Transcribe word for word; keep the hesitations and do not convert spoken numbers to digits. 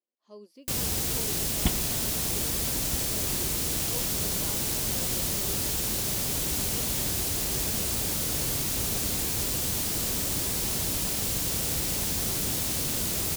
ꯍꯧꯖꯤꯛ